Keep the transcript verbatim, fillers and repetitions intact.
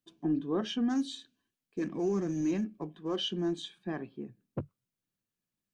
Om duorsumens kin oaren min op duorsumens fergje.